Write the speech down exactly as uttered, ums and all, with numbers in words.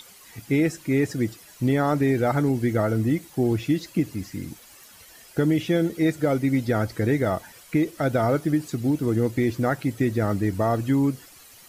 ਇਸ ਕੇਸ ਵਿੱਚ ਨਿਆਂ ਦੇ ਰਾਹ ਨੂੰ ਵਿਗਾੜਨ ਦੀ ਕੋਸ਼ਿਸ਼ ਕੀਤੀ ਸੀ। ਕਮਿਸ਼ਨ ਇਸ ਗੱਲ ਦੀ ਵੀ ਜਾਂਚ ਕਰੇਗਾ ਕਿ ਅਦਾਲਤ ਵਿੱਚ ਸਬੂਤ ਵਜੋਂ ਪੇਸ਼ ਨਾ ਕੀਤੇ ਜਾਣ ਦੇ ਬਾਵਜੂਦ